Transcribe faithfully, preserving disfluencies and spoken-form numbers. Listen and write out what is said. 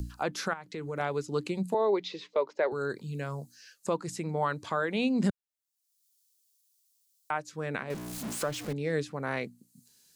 attracted what I was looking for, which is folks that were, you know, focusing more on partying. That's when I, freshman years, when I